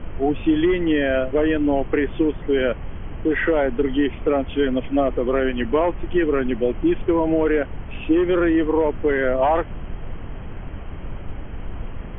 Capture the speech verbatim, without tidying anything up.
усиление военного присутствия США и других стран-членов НАТО в районе Балтики, в районе Балтийского моря, севера Европы, Арктики.